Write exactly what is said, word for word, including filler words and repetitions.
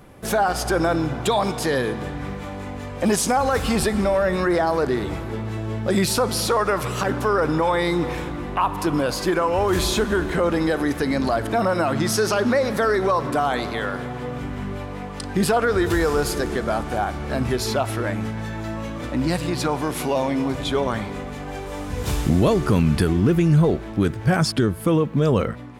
fast and undaunted. And it's not like he's ignoring reality. Like he's some sort of hyper-annoying optimist, you know, always sugarcoating everything in life. No, no, no. He says, I may very well die here. He's utterly realistic about that and his suffering. And yet he's overflowing with joy. Welcome to Living Hope with Pastor Philip Miller.